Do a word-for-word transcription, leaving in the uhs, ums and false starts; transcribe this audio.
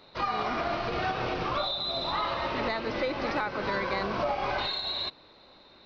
And have a safety talk with her again.